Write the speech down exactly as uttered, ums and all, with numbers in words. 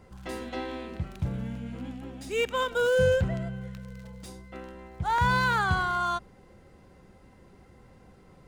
People moving. Oh.